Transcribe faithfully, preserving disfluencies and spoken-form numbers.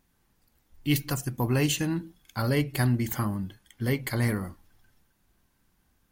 East of the population, a lake can be found, Lake Calero.